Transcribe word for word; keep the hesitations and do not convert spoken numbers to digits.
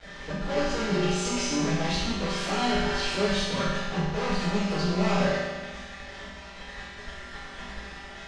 Approximately sixty members took the fire at first, but both vehicles water.